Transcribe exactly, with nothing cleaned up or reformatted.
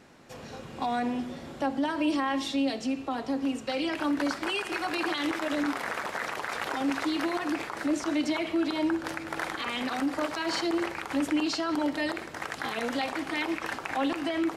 On tabla, we have Shri Ajit Pathak. He's very accomplished. Please give a big hand for him. On keyboard, Mister Vijay Kurian. And on percussion, Miss Nisha Mokal. I would like to thank all of them